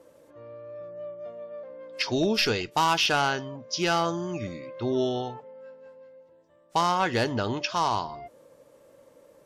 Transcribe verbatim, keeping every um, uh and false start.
楚水巴山江雨多，巴人能唱